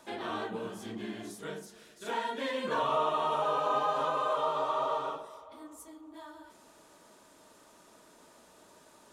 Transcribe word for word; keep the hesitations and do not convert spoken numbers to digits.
And I was in distress, standing up and said,